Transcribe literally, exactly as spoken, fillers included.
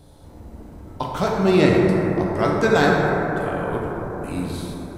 I cut my hand. I broke the lamp. Toad, he's